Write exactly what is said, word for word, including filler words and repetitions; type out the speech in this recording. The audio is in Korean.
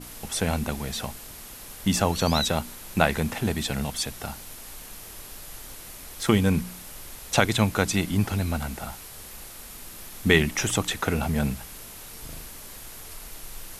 없어야 한다고 해서 이사 오자마자 낡은 텔레비전을 없앴다. 소희는 자기 전까지 인터넷만 한다. 매일 출석 체크를 하면